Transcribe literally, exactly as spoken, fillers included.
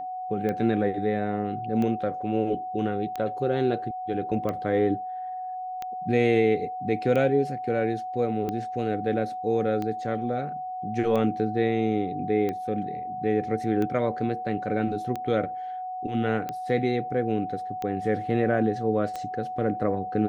podría tener la idea de montar como una bitácora en la que yo le comparta a él de, de qué horarios a qué horarios podemos disponer de las horas de charla. Yo antes de, de, sol- de recibir el trabajo que me está encargando de estructurar una serie de preguntas que pueden ser generales o básicas para el trabajo que